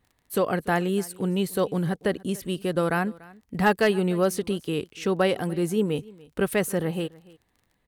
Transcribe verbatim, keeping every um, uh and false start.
سو اڈتالیس انیس سو انہتر عیسوی کے دوران ڈھاکہ یونیورسٹی کے شعبہ انگریزی میں پروفیسر رہے۔